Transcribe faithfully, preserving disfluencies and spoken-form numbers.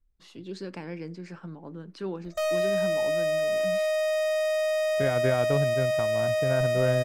绪，就是感觉人就是很矛盾，就我是我就是很矛盾那种人。对啊对啊，都很正常嘛。现在很多人